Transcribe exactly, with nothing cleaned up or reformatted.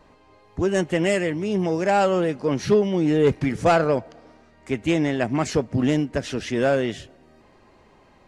pueden tener el mismo grado de consumo y de despilfarro que tienen las más opulentas sociedades